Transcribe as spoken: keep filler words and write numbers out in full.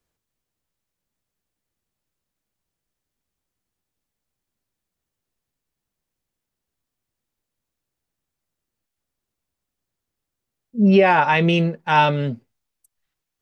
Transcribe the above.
Yeah, I mean, um,